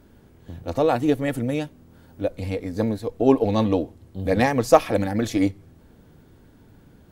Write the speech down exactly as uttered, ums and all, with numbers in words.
اطلع نتيجه في مية في المية لا، هي زي ما اول اور نان لو، لا نعمل صح لا ما نعملش ايه